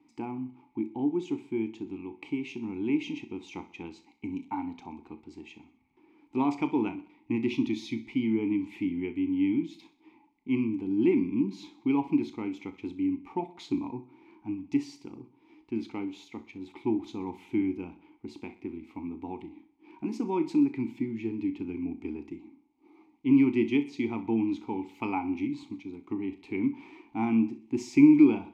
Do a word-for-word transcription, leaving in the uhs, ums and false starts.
Down, we always refer to the location relationship of structures in the anatomical position. The last couple then, in addition to superior and inferior being used, in the limbs, we'll often describe structures being proximal and distal to describe structures closer or further, respectively, from the body. And this avoids some of the confusion due to their mobility. In your digits, you have bones called phalanges, which is a great term, and the singular